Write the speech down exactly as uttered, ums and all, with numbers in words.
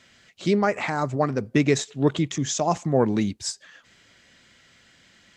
he might have one of the biggest rookie to sophomore leaps